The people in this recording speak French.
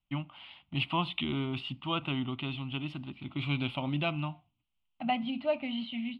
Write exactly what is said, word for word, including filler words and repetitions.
Lyon. Mais je pense que si toi, tu as eu l'occasion d'y aller, ça devait être quelque chose de formidable, non? Ah bah dis-toi que j'y suis juste